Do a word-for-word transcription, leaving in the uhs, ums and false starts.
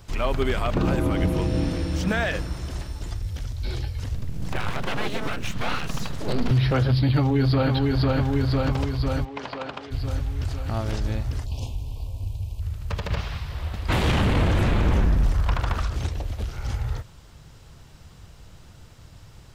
Ich glaube, wir haben Alpha gefunden. Schnell! Da hat aber jemand Spaß. Ich weiß jetzt nicht mehr, wo ihr seid, wo ihr seid, wo ihr seid, wo ihr seid, wo ihr seid, wo ihr seid, wo ihr seid. A W W.